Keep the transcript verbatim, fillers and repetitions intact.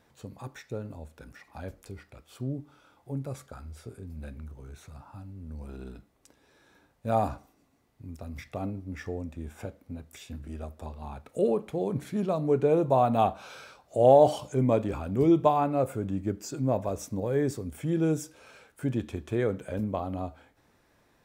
zum Abstellen auf dem Schreibtisch dazu und das Ganze in Nenngröße H null. Ja, und dann standen schon die Fettnäpfchen wieder parat. O-Ton vieler Modellbahner. Och, immer die H null-Bahner, für die gibt es immer was Neues und vieles. Für die T T- und N-Bahner